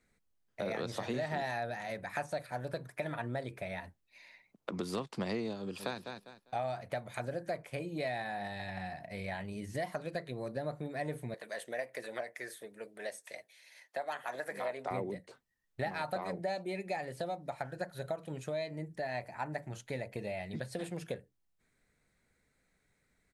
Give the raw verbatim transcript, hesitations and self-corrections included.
آه، يعني صحيح. شكلها بحسك حضرتك بتتكلم عن ملكة يعني. بالظبط، ما هي بالفعل. اه طب حضرتك هي، يعني ازاي حضرتك يبقى قدامك ميم الف وما تبقاش مركز ومركز في بلوك بلاست يعني؟ طبعا حضرتك مع غريب جدا. التعود. لا مع اعتقد التعود. ده بيرجع لسبب حضرتك ذكرته من شوية، ان انت عندك مشكلة كده يعني، بس مش مشكلة.